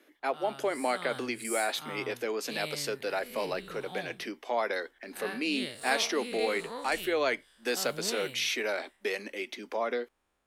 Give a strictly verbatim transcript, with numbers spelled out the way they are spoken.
At one point, Mark, I believe you asked me if there was an episode that I felt like could have been a two-parter. And for me, Astro Boy, I feel like this episode should have been a two-parter.